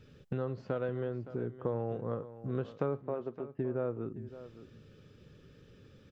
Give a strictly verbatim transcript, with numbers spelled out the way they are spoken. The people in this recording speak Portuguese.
Não necessariamente com. a- Mas estás a falar da produtividade.